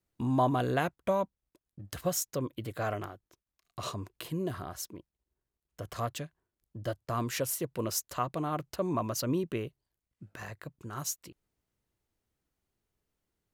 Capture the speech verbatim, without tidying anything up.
मम ल्याप्टाप् ध्वस्तम् इति कारणात् अहं खिन्नः अस्मि, तथा च दत्तांशस्य पुनःस्थापनार्थं मम समीपे ब्याकप् नास्ति।